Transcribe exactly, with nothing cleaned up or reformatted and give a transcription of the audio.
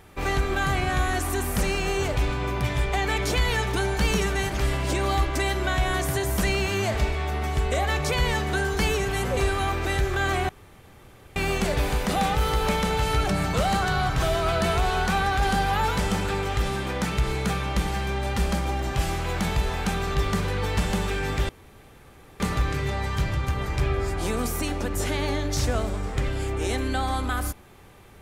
Potential in all my